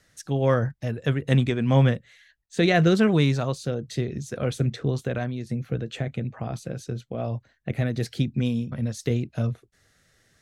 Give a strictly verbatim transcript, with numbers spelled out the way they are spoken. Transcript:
score at every, any given moment. So yeah, those are ways also to, or some tools that I'm using for the check-in process as well. That kind of just keep me in a state of